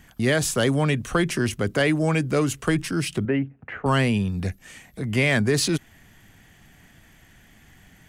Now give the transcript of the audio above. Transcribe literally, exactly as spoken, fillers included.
Yes, they wanted preachers, but they wanted those preachers to be trained. Again, this is